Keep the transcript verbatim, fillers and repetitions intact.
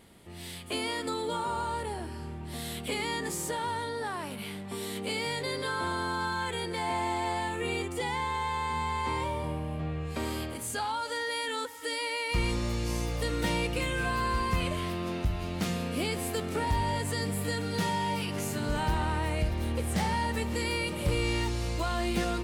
In the water, in the sunlight, in an ordinary day. It's all the little things that make it right. It's the presence that makes alive. It's everything here while you're